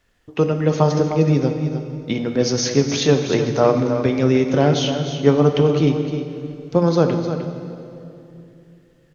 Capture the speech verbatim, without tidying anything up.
Estou na melhor fase da minha vida. E no mês a seguir percebo, aí que estava mesmo bem ali atrás e agora estou aqui. Pá, mas olha,